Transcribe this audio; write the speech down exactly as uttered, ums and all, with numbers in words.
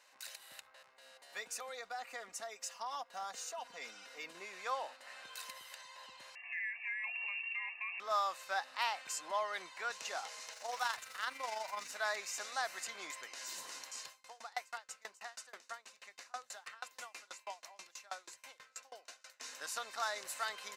Victoria Beckham takes Harper shopping in New York. Love for ex Lauren Goodger. All that and more on today's Celebrity Newsbeat. Former X Factor contestant Frankie Kokoza has been offered a spot on the show's hit tour. The Sun claims Frankie